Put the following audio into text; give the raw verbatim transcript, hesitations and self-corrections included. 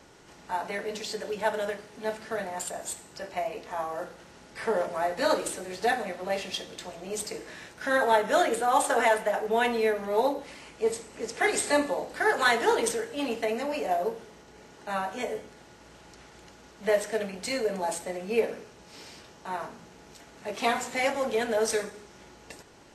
Uh, they're interested that we have another, enough current assets to pay our current liabilities. So there's definitely a relationship between these two. Current liabilities also has that one-year rule. It's, it's pretty simple. Current liabilities are anything that we owe uh, in, that's going to be due in less than a year. Um, accounts payable, again, those are